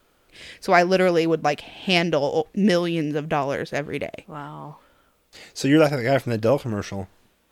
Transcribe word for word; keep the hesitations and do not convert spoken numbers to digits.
So I literally would like handle millions of dollars every day. Wow. So you're like the guy from the Dell commercial.